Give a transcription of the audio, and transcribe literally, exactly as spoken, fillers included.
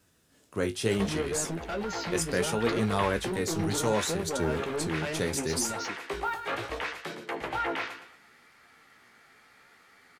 great changes, especially in our education resources to, to change this.